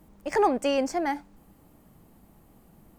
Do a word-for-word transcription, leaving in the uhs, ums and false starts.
นี่ขนมจีนใช่ไหม